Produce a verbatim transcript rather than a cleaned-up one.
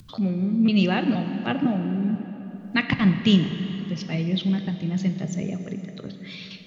como un minibar, no, un bar, no, un, una cantina. Entonces para ellos es una cantina sentarse ahí afuera y todo eso.